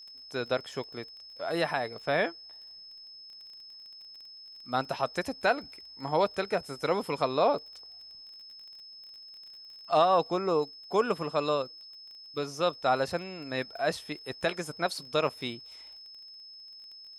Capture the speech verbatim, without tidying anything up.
دارك شوكليت، اي حاجه، فاهم؟ ما انت حطيت التلج، ما هو التلج هتضربه في الخلاط. اه كله كله في الخلاط. بالظبط، علشان ما يبقاش في التلج ذات نفسه اتضرب فيه.